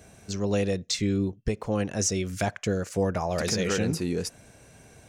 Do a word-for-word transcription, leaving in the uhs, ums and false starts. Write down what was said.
is related to Bitcoin as a vector for dollarization. To convert into U S D.